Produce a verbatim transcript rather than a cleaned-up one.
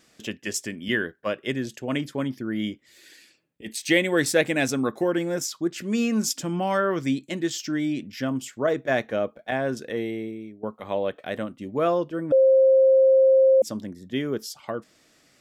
such a distant year, but it is twenty twenty-three. It's January second as I'm recording this, which means tomorrow the industry jumps right back up. As a workaholic, I don't do well during the something to do. It's hard